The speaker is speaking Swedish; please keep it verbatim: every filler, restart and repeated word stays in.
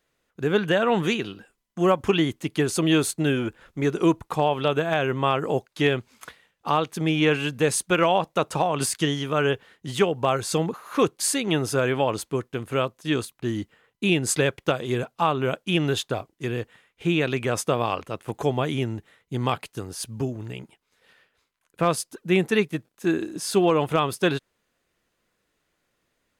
Och det är väl där de vill. Våra politiker som just nu med uppkavlade ärmar och eh, allt mer desperata talskrivare jobbar som skjutsingen så här i valspurten för att just bli insläppta i det allra innersta, i det heligaste av allt, att få komma in i maktens boning. Fast det är inte riktigt så de framställer.